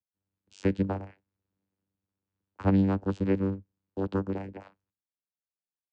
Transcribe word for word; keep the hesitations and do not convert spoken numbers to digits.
咳払い。髪が擦れる音ぐらいだ。